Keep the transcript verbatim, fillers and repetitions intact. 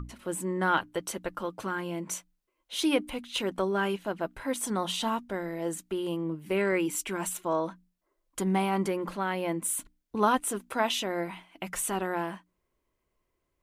was not the typical client. She had pictured the life of a personal shopper as being very stressful, demanding clients, lots of pressure, et cetera.